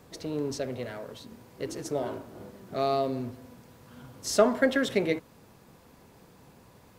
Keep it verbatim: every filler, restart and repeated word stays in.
sixteen, seventeen hours. It's, it's long. Um, some printers can get